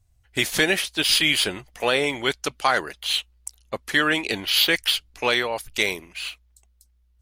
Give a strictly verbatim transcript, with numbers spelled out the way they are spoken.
He finished the season playing with the Pirates, appearing in six playoff games.